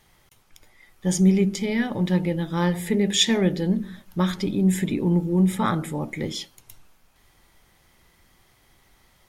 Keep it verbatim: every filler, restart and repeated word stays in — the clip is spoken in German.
Das Militär unter General Philip Sheridan machte ihn für die Unruhen verantwortlich.